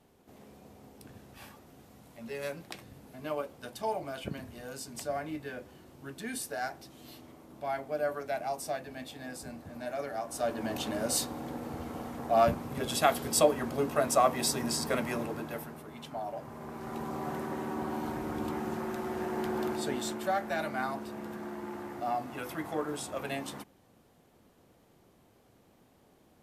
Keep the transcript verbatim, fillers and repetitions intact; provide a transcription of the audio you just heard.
And then I know what the total measurement is, and so I need to reduce that by whatever that outside dimension is and, and that other outside dimension is. Uh, you'll just have to consult your blueprints. Obviously, this is going to be a little bit different for each model. So you subtract that amount, um, you know, three quarters of an inch.